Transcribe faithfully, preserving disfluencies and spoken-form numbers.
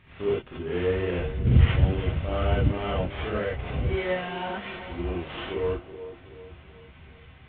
Good today, only a five mile trek. Yeah. A little short.